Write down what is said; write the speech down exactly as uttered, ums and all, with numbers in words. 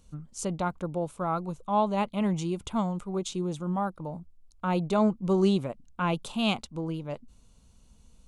said Doctor Bullfrog with all that energy of tone for which he was remarkable. "I don't believe it. I can't believe it."